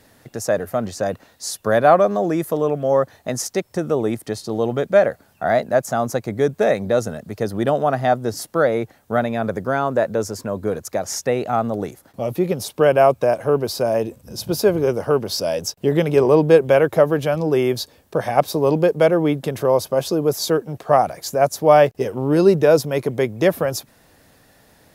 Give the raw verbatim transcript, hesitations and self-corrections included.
insecticide or fungicide, spread out on the leaf a little more and stick to the leaf just a little bit better. All right, that sounds like a good thing, doesn't it? Because we don't want to have the spray running onto the ground. That does us no good. It's got to stay on the leaf. Well, if you can spread out that herbicide, specifically the herbicides, you're going to get a little bit better coverage on the leaves, perhaps a little bit better weed control, especially with certain products. That's why it really does make a big difference.